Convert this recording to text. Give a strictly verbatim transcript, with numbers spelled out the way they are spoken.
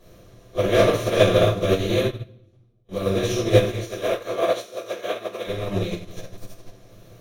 La Guerra Freda veien bombarders soviètics de llarg abast atacant el Regne Unit.